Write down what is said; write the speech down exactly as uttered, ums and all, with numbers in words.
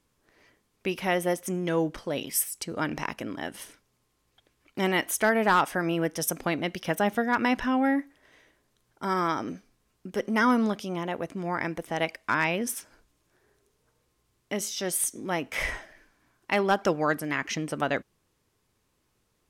because it's no place to unpack and live. And it started out for me with disappointment because I forgot my power. Um, but now I'm looking at it with more empathetic eyes. It's just like I let the words and actions of other